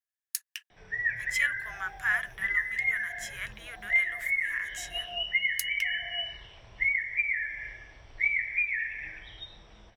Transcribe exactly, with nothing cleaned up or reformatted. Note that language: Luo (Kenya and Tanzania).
Achiel kuom apar ndalo milion achiel iyudo eluf mia achiel.